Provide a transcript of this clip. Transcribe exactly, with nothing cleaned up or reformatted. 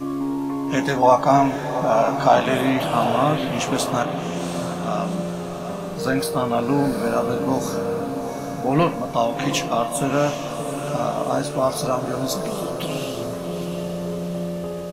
հետևական քայլերի համար, ինչպես նաև զենք ստանալու վերաբերող բոլոր մտահոգիչ հարցերը այս բարձր ամբիոնից